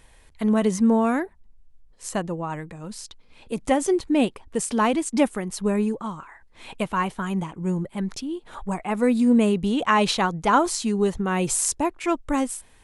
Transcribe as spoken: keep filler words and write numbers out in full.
And what is more, said the water ghost, it doesn't make the slightest difference where you are. If I find that room empty, wherever you may be, I shall douse you with my spectral pres...